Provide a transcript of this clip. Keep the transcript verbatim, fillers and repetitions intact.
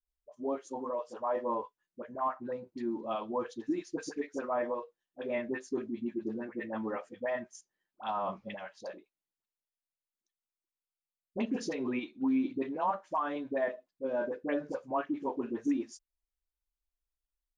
of worse overall survival, but not linked to uh, worse disease-specific survival. Again, this could be due to the limited number of events um, in our study. Interestingly, we did not find that uh, the presence of multifocal disease